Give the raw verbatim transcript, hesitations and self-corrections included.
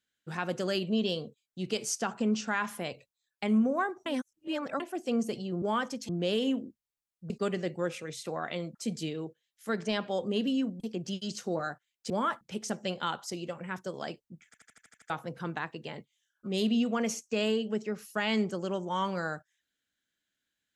you have a delayed meeting, you get stuck in traffic, and more importantly, for things that you want to t- may go to the grocery store and to do. For example, maybe you take a detour to want to pick something up so you don't have to like off and come back again. Maybe you want to stay with your friends a little longer.